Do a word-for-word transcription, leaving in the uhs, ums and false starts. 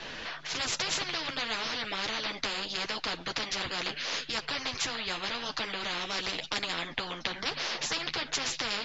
Frustration లో ఉన్న రాహుల్ మారాలంటే ఏదో ఒక అద్భుతం జరగాలి, ఎక్కడి నుంచో ఎవరో ఒకళ్ళు రావాలి అని అంటూ ఉంటుంది. సీన్ కట్ చేస్తే